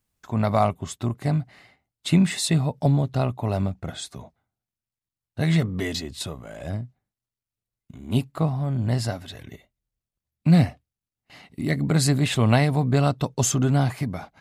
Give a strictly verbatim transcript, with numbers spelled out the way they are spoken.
na válku s Turkem, čímž si ho omotal kolem prstu. Takže Byřicové nikoho nezavřeli. Ne, jak brzy vyšlo najevo, byla to osudná chyba.